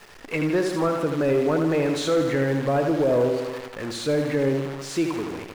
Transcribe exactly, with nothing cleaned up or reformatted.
In this month of May, one man sojourned by the wells and sojourned secretly.